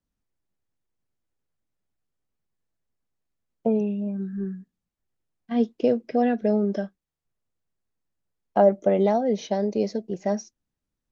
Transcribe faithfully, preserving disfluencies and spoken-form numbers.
Em, ay, qué, qué buena pregunta. A ver, por el lado del llanto y eso quizás